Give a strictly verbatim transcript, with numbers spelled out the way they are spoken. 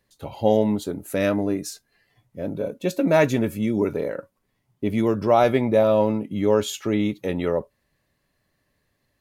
to homes and families. And uh, just imagine if you were there, if you were driving down your street and you're